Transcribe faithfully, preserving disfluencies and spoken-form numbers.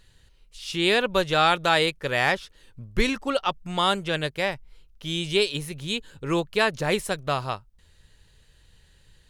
Share बजार दा एह् क्रैश बिलकुल अपमानजनक ऐ की जे इसगी रोकेआ जाई सकदा हा।